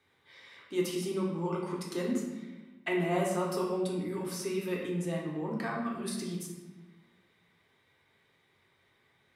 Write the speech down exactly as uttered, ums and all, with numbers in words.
die het gezin ook behoorlijk goed kent. En hij zat rond een uur of zeven in zijn woonkamer, rustig iets